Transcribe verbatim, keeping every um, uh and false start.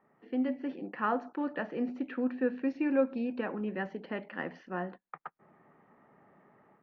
Befindet sich in Karlsburg das Institut für Physiologie der Universität Greifswald.